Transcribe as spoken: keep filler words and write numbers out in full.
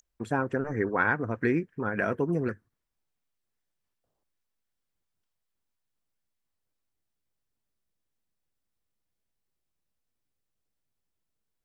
làm sao cho nó hiệu quả và hợp lý mà đỡ tốn nhân lực.